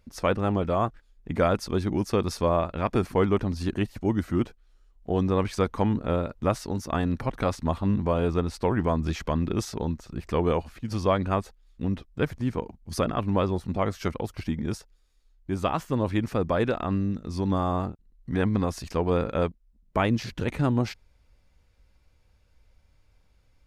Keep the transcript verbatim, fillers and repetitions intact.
zwei, dreimal da, egal zu welcher Uhrzeit, es war rappelvoll, die Leute haben sich richtig wohl gefühlt. Und dann habe ich gesagt, komm, äh, lass uns einen Podcast machen, weil seine Story wahnsinnig spannend ist und ich glaube, er auch viel zu sagen hat und definitiv auf seine Art und Weise aus dem Tagesgeschäft ausgestiegen ist. Wir saßen dann auf jeden Fall beide an so einer, wie nennt man das, ich glaube, äh, Beinstreckermaschine.